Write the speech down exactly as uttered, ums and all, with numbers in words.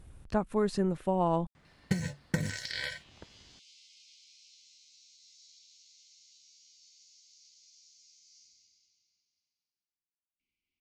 Top Force in the fall.